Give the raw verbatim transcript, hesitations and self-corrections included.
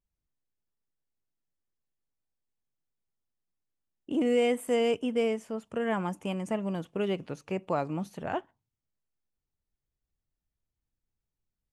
¿Y de ese, y de esos programas tienes algunos proyectos que puedas mostrar?